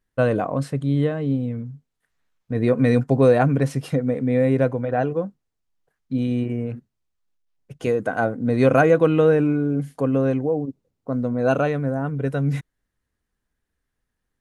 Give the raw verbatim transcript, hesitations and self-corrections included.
la de las once aquí ya y me dio, me dio un poco de hambre, así que me, me iba a ir a comer algo. Y es que ta- me dio rabia con lo del, con lo del wow. Cuando me da rabia me da hambre también.